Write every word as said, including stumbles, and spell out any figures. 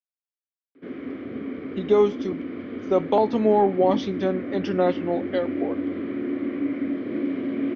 He goes to the Baltimore Washington International Airport.